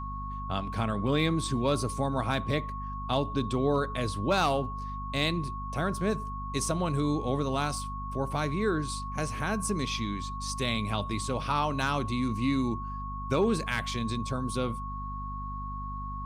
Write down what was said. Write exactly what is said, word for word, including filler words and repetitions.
Um, Connor Williams, who was a former high pick, out the door as well. And Tyron Smith is someone who over the last four or five years has had some issues staying healthy. So how now do you view those actions in terms of